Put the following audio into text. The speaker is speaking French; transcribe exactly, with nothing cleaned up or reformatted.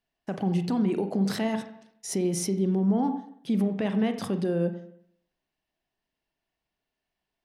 ça prend du temps, mais au contraire, c'est, c'est des moments qui vont permettre de